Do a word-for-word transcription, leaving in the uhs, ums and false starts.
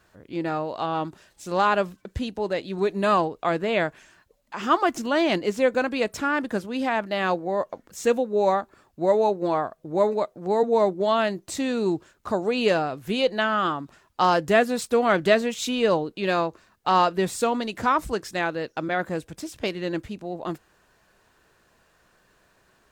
You know, um, it's a lot of people that you wouldn't know are there. How much land? Is there going to be a time? Because we have now war, Civil War, World War War, World War, World War One, Two, Korea, Vietnam, uh, Desert Storm, Desert Shield. You know, uh, there's so many conflicts now that America has participated in, and people. Um,